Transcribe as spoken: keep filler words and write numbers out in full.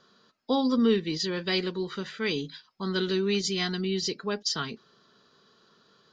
All the movies are available for free on the Louisiana Music website.